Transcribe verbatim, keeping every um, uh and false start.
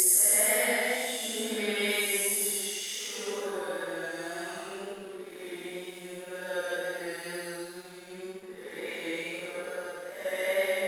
Sete meses chorando,